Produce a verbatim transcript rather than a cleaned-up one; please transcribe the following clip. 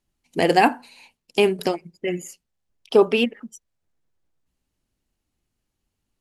¿verdad? Entonces, ¿qué opinas?